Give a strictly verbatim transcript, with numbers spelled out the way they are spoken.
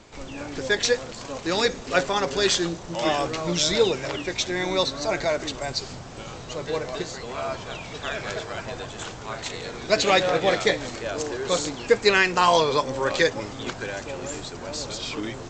To fix it, the only I found a place in uh, New Zealand that would fix steering wheels. It sounded kind of expensive, so I bought a kit. That's what I, I bought a kit. It cost me fifty-nine dollars or something for a kit. You could actually use the West Side.